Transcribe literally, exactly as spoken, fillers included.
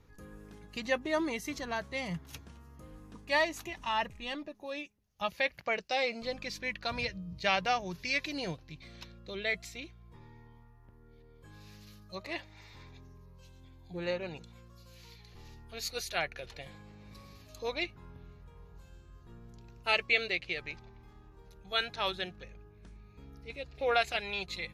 कि जब भी हम एसी चलाते हैं तो क्या इसके आरपीएम पे कोई अफेक्ट पड़ता है, इंजन की स्पीड कम या ज़्यादा होती है कि नहीं होती? तो लेट्स सी। ओके, बोलेरो नहीं, और इसको स्टार्ट करते हैं। हो गई, आरपीएम देखिए अभी वन थाउजेंड पे, ठीक है, थोड़ा सा नीचे